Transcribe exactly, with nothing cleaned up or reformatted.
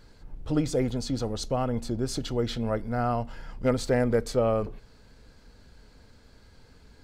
Police agencies are responding to this situation right now. We understand that uh,